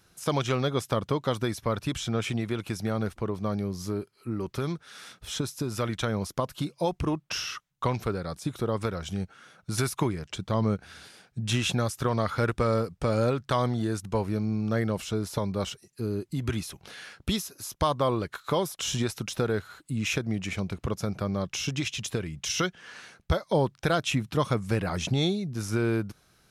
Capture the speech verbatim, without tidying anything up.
samodzielnego startu każdej z partii przynosi niewielkie zmiany w porównaniu z lutym. Wszyscy zaliczają spadki, oprócz Konfederacji, która wyraźnie zyskuje. Czytamy dziś na stronach er pe kropka pe el, tam jest bowiem najnowszy sondaż Ibrisu. PiS spada lekko z trzydzieści cztery przecinek siedem procent na trzydzieści cztery przecinek trzy procent. P O traci trochę wyraźniej z